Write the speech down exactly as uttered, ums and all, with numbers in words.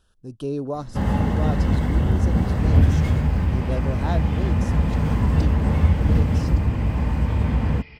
The gay wasp forgot his wings and his wings. He never had wings such as he did.